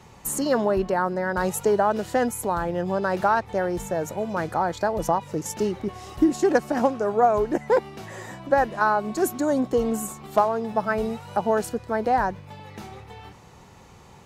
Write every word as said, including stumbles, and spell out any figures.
see him way down there, and I stayed on the fence line, and when I got there he says, oh my gosh, that was awfully steep, you should have found the road. But um, just doing things, following behind a horse with my dad.